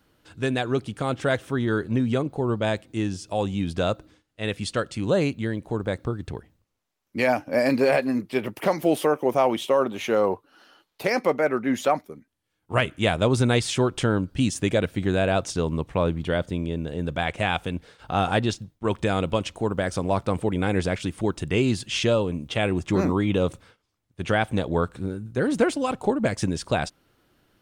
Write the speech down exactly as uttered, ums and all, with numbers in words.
then that rookie contract for your new young quarterback is all used up. And if you start too late, you're in quarterback purgatory. Yeah, and, and to come full circle with how we started the show, Tampa better do something. Right, yeah, that was a nice short-term piece. They got to figure that out still, and they'll probably be drafting in in the back half. And uh, I just broke down a bunch of quarterbacks on Locked On forty-niners actually for today's show and chatted with Jordan mm. Reed of the Draft Network. There's there's a lot of quarterbacks in this class.